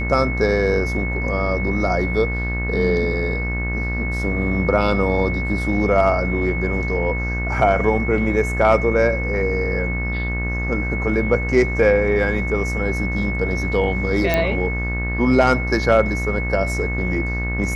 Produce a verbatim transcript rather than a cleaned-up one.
importante su, ad un live, eh, su un brano di chiusura lui è venuto a rompermi le scatole e con le bacchette e ha iniziato a suonare sui timpani, sui tom, e io okay. suonavo rullante, Charleston e cassa, e quindi mi